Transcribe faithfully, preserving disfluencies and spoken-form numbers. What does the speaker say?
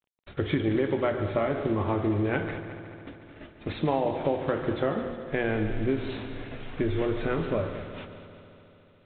or excuse me, maple back and sides and mahogany neck. It's a small twelve fret guitar, and this is what it sounds like.